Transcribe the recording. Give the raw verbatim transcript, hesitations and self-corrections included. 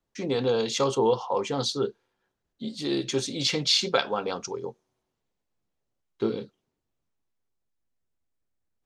去年的销售额好像是一就是一千七百万辆左右。对。